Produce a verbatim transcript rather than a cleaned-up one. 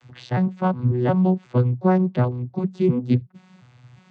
Sản phẩm là một phần quan trọng của chiến dịch.